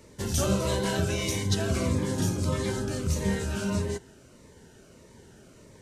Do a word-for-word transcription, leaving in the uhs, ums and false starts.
Toda la dicha del mundo yo te entregaré.